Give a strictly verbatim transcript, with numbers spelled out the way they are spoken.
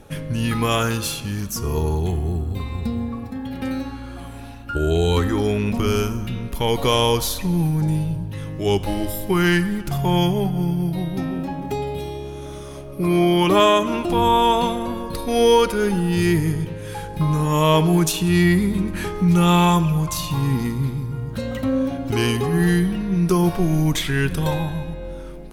你慢些走，我用奔跑告诉你，我不回头。乌兰巴托的夜那么近，那么近，连云都不知道